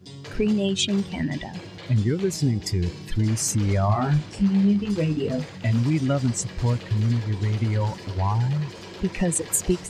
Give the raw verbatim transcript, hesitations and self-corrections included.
Cree Nation Canada. And you're listening to three C R Community Radio. And we love and support community radio. Why? Because it speaks